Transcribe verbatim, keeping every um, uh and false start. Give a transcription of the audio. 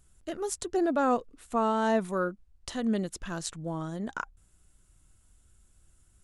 It must have been about five or ten minutes past one.